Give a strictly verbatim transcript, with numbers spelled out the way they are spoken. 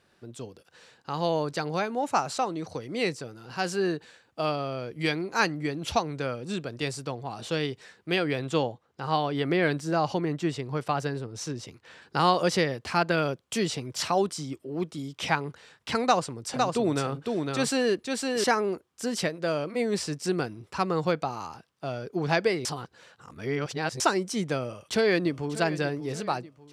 们做的。然后讲回来，《魔法少女毁灭者》呢，它是呃原案原创的日本电视动画，所以没有原作，然后也没有人知道后面剧情会发生什么事情。然后而且它的剧情超级无敌强，强到什么程度呢？程度呢？就是就是像之前的《命运石之门》，他们会把呃舞台背景啊，没有上一季的《秋叶原女仆战争》也是把